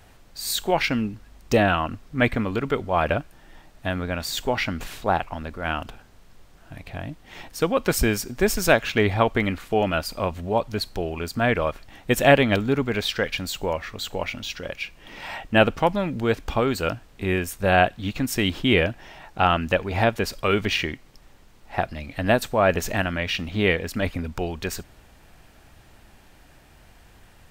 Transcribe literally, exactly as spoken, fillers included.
squash them down, make them a little bit wider, and we're going to squash them flat on the ground. Okay, so what this is, this is actually helping inform us of what this ball is made of. It's adding a little bit of stretch and squash, or squash and stretch. Now the problem with Poser is that you can see here um, that we have this overshoot happening, and that's why this animation here is making the ball disappear.